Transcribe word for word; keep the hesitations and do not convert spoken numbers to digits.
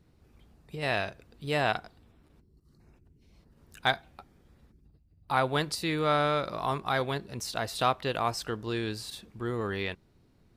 Yeah, yeah. I I went to uh um, I went and st I stopped at Oscar Blues Brewery and